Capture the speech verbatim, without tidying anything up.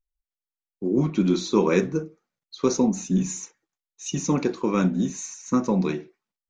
Route de Sorède, soixante-six, six cent quatre-vingt-dix Saint-André